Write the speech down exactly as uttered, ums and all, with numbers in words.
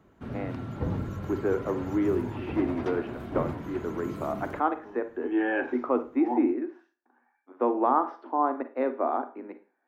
and with a, a really shitty version of Stone Fear the Reaper. I can't accept it. Yeah. Because this is the last time ever in the